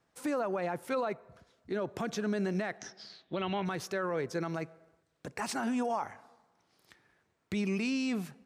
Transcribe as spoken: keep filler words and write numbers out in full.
feel that way. I feel like, you know, punching them in the neck when I'm on my steroids. And I'm like, but that's not who you are. Believe